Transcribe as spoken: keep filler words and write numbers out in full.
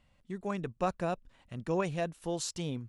you're going to buck up and go ahead full steam.